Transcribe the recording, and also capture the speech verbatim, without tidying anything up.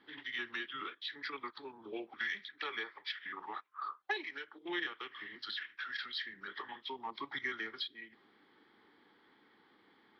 你也面对了清晨的中午，我已经在脸上去流了。那里面不过也在鼻子去推出去里面，怎么做嘛，都得给脸起。